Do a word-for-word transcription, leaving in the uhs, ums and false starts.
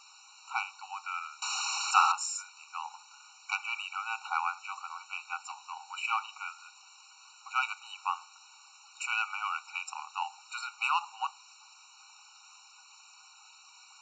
太多的杂事，你知道吗？感觉你留在台湾就很容易被人家找到。我需要一个人，我需要一个地方，觉得没有人可以找得到我，就是没有我。